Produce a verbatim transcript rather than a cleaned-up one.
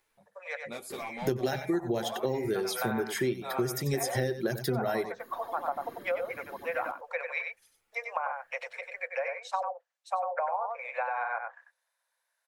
The blackbird watched all this from the tree, twisting its head left and right.